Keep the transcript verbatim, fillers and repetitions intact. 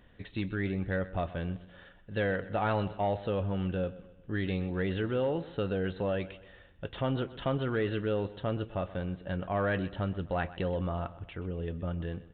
sixty breeding pair of puffins. There, the island's also home to breeding razorbills, so there's like a tons of tons of razorbills, tons of puffins, and already tons of black guillemot, which are really abundant.